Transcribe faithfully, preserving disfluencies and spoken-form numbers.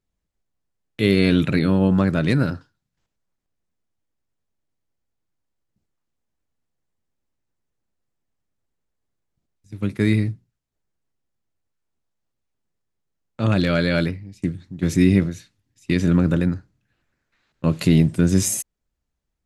El río Magdalena. Ese fue el que dije. Ah, vale, vale, vale. Sí, yo sí dije, pues, sí es el Magdalena. Ok, entonces